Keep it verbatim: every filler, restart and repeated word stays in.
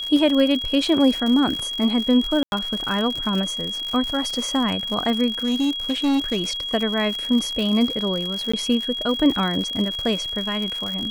He had waited patiently for months and had been put off with idle promises or thrust aside while every greedy, pushing priest that arrived from Spain and Italy was received with open arms and a place provided for him.